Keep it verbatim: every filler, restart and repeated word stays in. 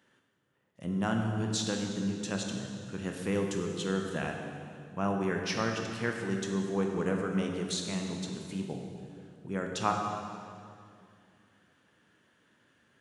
And none who had studied the New Testament could have failed to observe that, while we are charged carefully to avoid whatever may give scandal to the feeble, we are taught